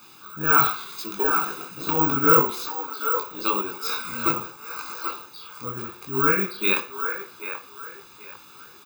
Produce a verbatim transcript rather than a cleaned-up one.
Yeah. It's important. Yeah. It's all the girls. It's all the girls. Yeah. Okay. You ready? Yeah. You ready? Yeah.